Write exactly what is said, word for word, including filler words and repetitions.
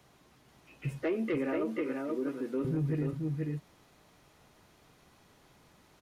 Está integrado, Está integrado por las figuras de dos mujeres. mujeres.